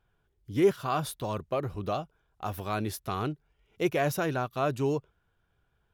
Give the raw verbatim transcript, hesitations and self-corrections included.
یہ خاص طور پر ہدہ افغانستان، ایک ایسا علاقہ جو